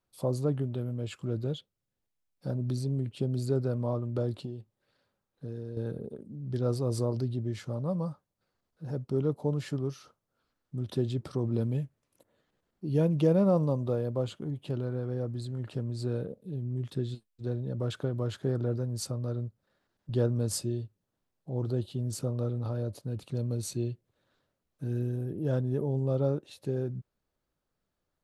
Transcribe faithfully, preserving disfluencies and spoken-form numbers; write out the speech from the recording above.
fazla gündemi meşgul eder. Yani bizim ülkemizde de malum belki e, biraz azaldı gibi şu an ama hep böyle konuşulur mülteci problemi. Yani genel anlamda ya başka ülkelere veya bizim ülkemize e, mültecilerin ya başka başka yerlerden insanların gelmesi, oradaki insanların hayatını etkilemesi, e, yani onlara işte